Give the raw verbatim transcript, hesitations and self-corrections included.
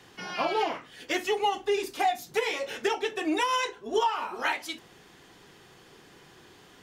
Hold on. If you want these cats dead, they'll get the non-law. Ratchet.